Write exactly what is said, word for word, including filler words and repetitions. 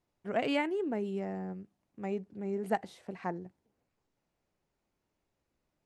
رقاق يعني ما ي... ما ي... ما يلزقش في الحله.